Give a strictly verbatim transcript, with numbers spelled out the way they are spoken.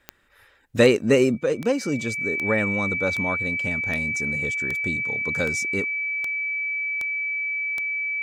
They they basically just ran one of the best marketing campaigns in the history of people, because it